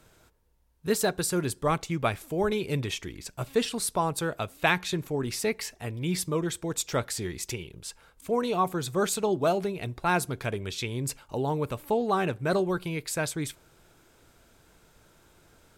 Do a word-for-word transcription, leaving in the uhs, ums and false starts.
This episode is brought to you by Forney Industries, official sponsor of Faction forty-six and Nice Motorsports Truck Series teams. Forney offers versatile welding and plasma cutting machines, along with a full line of metalworking accessories.